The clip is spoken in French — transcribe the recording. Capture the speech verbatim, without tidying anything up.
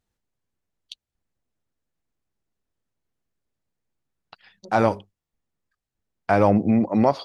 Alors, alors m- moi,